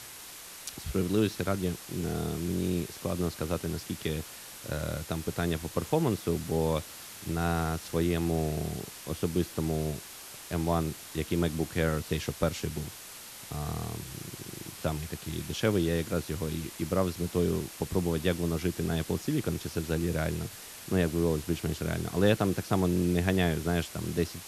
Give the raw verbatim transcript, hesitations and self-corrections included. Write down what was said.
Справедливості раді, мені складно сказати, наскільки там питання по перформансу, бо на своєму особистому ем один, який MacBook Air, цей, що перший був, самий такий дешевий, я якраз його і, і брав з метою попробувати, як воно жити на Apple Silicon, чи це взагалі реально. Ну, як виявилось, більш-менш реально. Але я там так само не ганяю, знаєш, там десять